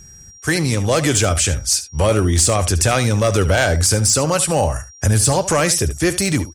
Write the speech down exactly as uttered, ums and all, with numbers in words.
premium luggage options, buttery soft Italian leather bags, and so much more. And it's all priced at fifty to